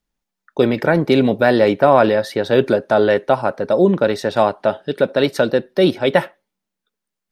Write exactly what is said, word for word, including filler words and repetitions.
Kui migrant ilmub välja Itaalias ja sa ütled talle, et tahad teda Ungarisse saata, ütleb ta lihtsalt, et ei, aitäh!